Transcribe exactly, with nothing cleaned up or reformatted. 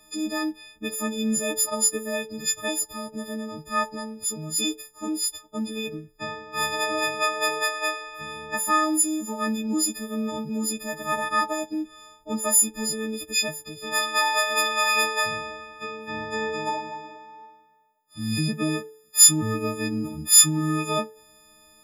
Vielen Dank, mit von Ihnen selbst ausgewählten Gesprächspartnerinnen und Partnern zu Musik, Kunst und Leben. Erfahren Sie, woran die Musikerinnen und Musiker gerade arbeiten und was Sie persönlich beschäftigt. Liebe Zuhörerinnen und Zuhörer,